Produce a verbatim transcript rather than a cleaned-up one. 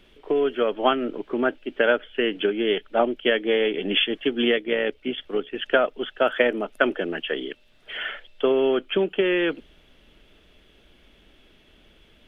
को जो अफगान हुकूमत की तरफ से जो ये इकदाम किया गया, इनिशिएटिव लिया गया है पीस प्रोसेस का, उसका खैर मकदम करना चाहिए। तो चूंकि